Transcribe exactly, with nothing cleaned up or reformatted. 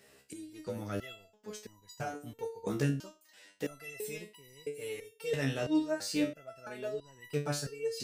y como gallego pues tengo que estar un poco contento. Tengo que decir que eh, queda en la duda, siempre va a quedar ahí la duda de qué pasaría si